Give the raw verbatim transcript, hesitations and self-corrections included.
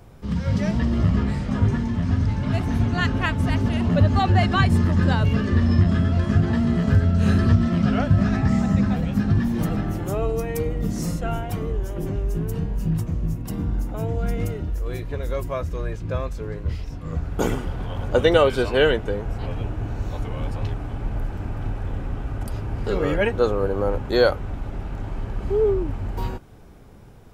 This is a black cab session with the Bombay Bicycle Club. Alright. I think I will. It's always silent. Always. We're gonna go past all these dance arenas. I think I was just hearing things. Are you ready? Doesn't really matter. Yeah. Woo.